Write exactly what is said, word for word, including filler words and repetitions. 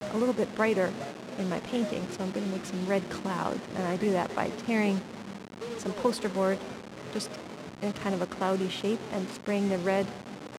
a little bit brighter in my painting, so I'm going to make some red clouds, and I do that by tearing some poster board just in kind of a cloudy shape and spraying the red